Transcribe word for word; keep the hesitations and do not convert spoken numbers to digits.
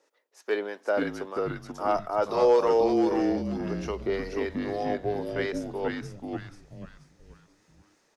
sperimentare, sperimentare insomma, insomma, adoro, adoro tutto ciò che è nuovo, fresco, fresco.